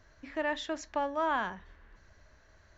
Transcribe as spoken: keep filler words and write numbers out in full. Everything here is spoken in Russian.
ты хорошо спала